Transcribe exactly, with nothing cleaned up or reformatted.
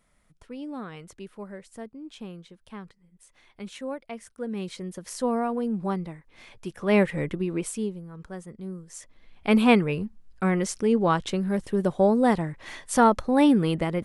three lines before her sudden change of countenance, and short exclamations of sorrowing wonder declared her to be receiving unpleasant news, and Henry, earnestly watching her through the whole letter, saw plainly that it